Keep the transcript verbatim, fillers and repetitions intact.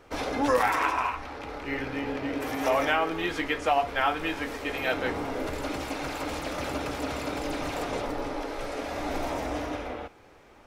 Oh, now the music gets off. Now the music's getting epic.